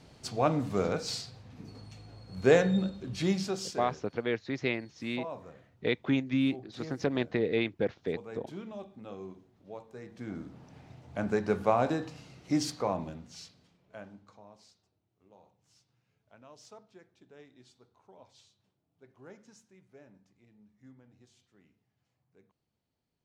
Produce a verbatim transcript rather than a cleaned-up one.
One verse, then Jesus said, passa attraverso i sensi e quindi sostanzialmente è imperfetto. They do not know what they do, and they divided his garments and cast lots. And our subject today is the cross, the greatest event in human history.